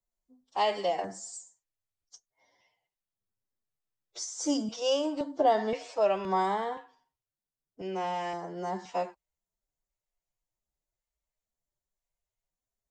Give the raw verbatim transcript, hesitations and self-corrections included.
Aliás, seguindo para me formar na, na faculdade.